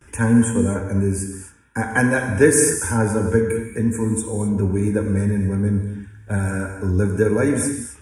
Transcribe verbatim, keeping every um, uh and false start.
times for that, and there's and that this has a big influence on the way that men and women uh, live their lives.